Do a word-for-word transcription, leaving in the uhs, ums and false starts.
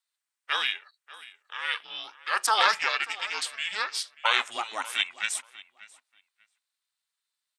Hell yeah. Hell yeah. Alright, well, that's all I got. Anything else for you guys? I have one more thing. This